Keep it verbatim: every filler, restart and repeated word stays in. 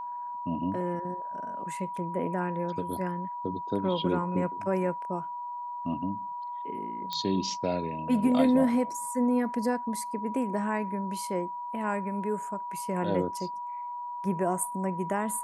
Hı hı. Eee, o şekilde ilerliyoruz Tabii. yani. Tabii, tabii, Program sürekli. yapa yapa. Hı hı. Eee, Şey ister bir yani, bir gününü ajan. hepsini yapacakmış gibi değil de her gün bir şey, her gün bir ufak bir şey Evet. halledecek gibi aslında giderse